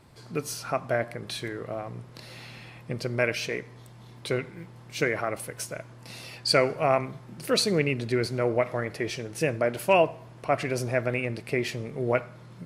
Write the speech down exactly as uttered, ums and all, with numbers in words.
let's hop back into, um, into Metashape to show you how to fix that. So um, the first thing we need to do is know what orientation it's in. By default, Pottery doesn't have any indication what